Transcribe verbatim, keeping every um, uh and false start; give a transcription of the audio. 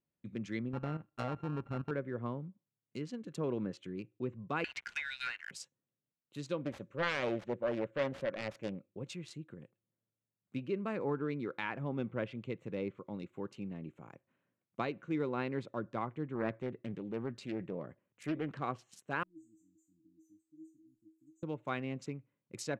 you've been dreaming about, all from the comfort of your home, isn't a total mystery with Byte clear aligners. Just don't be surprised if all your friends start asking, what's your secret? Begin by ordering your at-home impression kit today for only fourteen ninety-five. Byte clear aligners are doctor-directed and delivered to your door. Treatment costs thousands. Flexible financing, accept